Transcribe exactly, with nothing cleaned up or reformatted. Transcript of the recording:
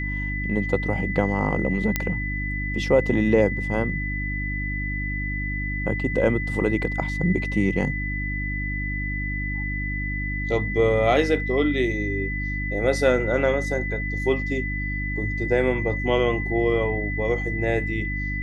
ان انت تروح الجامعة ولا مذاكرة، مفيش وقت للعب، فاهم؟ اكيد ايام الطفولة دي كانت احسن بكتير يعني. طب آه، عايزك تقول لي، يعني مثلا انا مثلا كانت طفولتي كنت دايما بتمرن كورة وبروح النادي.